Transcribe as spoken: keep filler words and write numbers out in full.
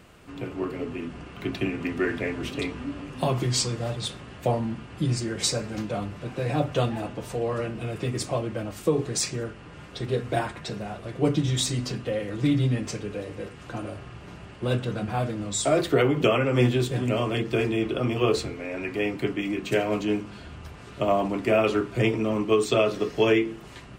that we're going to be continue to be a very dangerous team. Obviously, that is far easier said than done, but they have done that before, and, and I think it's probably been a focus here to get back to that. Like, what did you see today or leading into today that kind of led to them having those? Oh, that's great. We've done it. I mean, just, yeah. you know, they, they need, I mean, listen, man, the game could be challenging um, when guys are painting on both sides of the plate.